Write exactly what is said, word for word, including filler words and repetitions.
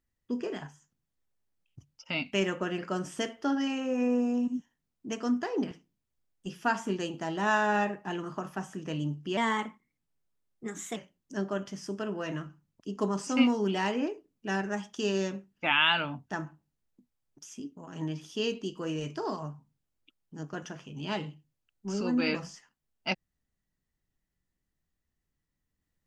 tú quieras, Sí. pero con el concepto de, de container. Y fácil de instalar, a lo mejor fácil de limpiar. No sé. Lo encontré súper bueno. Y como son Sí. modulares, la verdad es que Claro. tan, sí, o energético y de todo. Lo encuentro genial. Muy buen Súper. negocio.